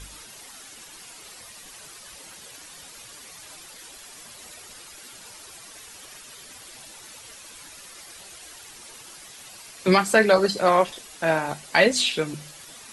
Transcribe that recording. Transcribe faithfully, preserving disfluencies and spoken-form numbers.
Du machst da, glaube ich, auch äh, Eisschwimmen.